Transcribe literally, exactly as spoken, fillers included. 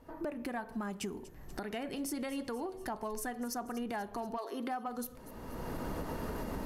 bergerak maju. Terkait insiden itu, Kapolsek Nusa Penida Kompol Ida Bagus